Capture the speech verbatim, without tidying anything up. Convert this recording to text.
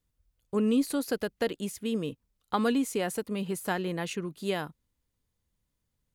انیس سو ستتر عیسوی میں عملی سیاست میں حصہ لینا شروع کیا ۔